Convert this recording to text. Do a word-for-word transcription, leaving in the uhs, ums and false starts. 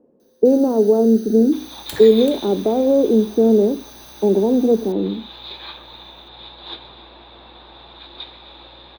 Emma Wansley est née à Barrow-in-Furness, en Grande-Bretagne.